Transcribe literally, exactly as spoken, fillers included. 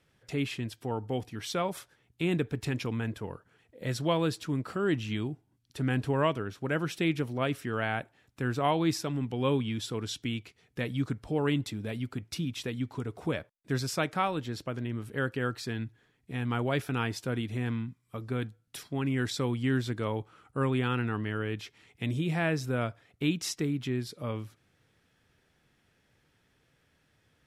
expectations for both yourself and a potential mentor, as well as to encourage you to mentor others. Whatever stage of life you're at, there's always someone below you, so to speak, that you could pour into, that you could teach, that you could equip. There's a psychologist by the name of Erik Erikson, and my wife and I studied him a good twenty or so years ago, early on in our marriage, and he has the eight stages of